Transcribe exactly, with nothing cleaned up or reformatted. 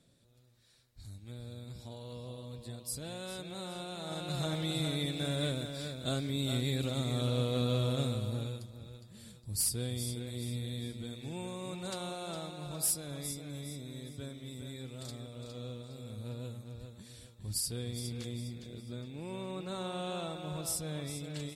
همه حاجت من همینه امیرم، حسینی بمونم حسینی بمیرم، حسینی بمونم حسینی